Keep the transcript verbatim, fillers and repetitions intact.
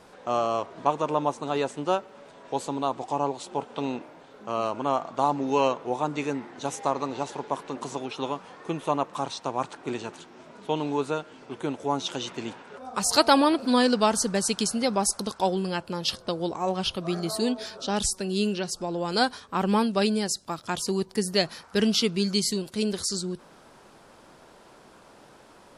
бағдарламасының аясында осы мына бұқаралық спорттың мына дамуы, оған деген жастардың, жас ұрпақтың қызығушылығы күн санап қарыштап артып келе жатыр. Соның өзі үлкен қуанышқа жетелейді. Асхат Аманов мұнайлы барысы бәсекесінде Басқыдық ауылының атынан шықты. Ол алғашқы белдесуін жарыстың ең жас балуаны Арман Байниязовқа қарсы өткізді. Бірінші белдесуін қиындықсыз өтті.